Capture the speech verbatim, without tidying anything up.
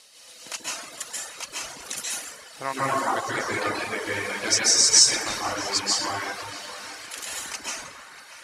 I don't know how quickly they can innovate. I guess it's the same as my mind.